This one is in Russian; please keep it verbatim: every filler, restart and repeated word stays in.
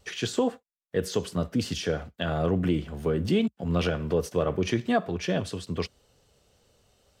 часов. Это, собственно, тысяча рублей в день. Умножаем на двадцать два рабочих дня. Получаем, собственно, то, что